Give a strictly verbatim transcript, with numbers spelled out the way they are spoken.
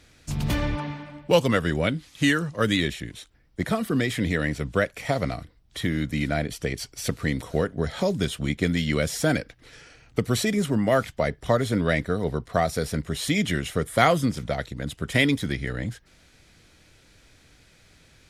Welcome, everyone. Here are the issues. The confirmation hearings of Brett Kavanaugh to the United States Supreme Court were held this week in the U S Senate. The proceedings were marked by partisan rancor over process and procedures for thousands of documents pertaining to the hearings.